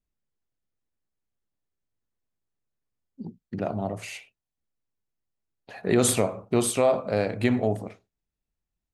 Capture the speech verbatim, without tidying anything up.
لا ما اعرفش. يسرا يسرا، جيم اوفر.